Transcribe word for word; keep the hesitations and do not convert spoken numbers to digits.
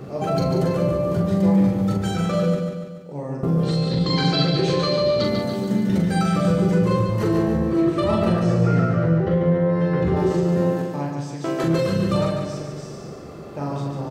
of the historian or the tradition. From that five to six, five to six thousand